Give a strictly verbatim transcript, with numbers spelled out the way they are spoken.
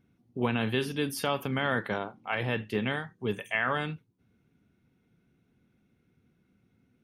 When I visited South America, I had dinner with Aaron